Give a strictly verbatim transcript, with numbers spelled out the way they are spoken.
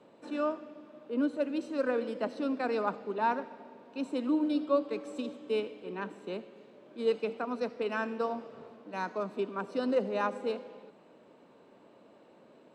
En un servicio de rehabilitación cardiovascular que es el único que existe en A C E y del que estamos esperando la confirmación desde hace